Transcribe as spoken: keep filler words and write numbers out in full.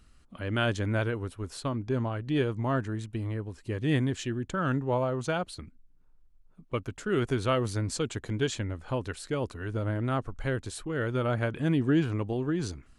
I imagine that it was with some dim idea of Marjorie's being able to get in if she returned while I was absent. But the truth is I was in such a condition of helter-skelter that I am not prepared to swear that I had any reasonable reason.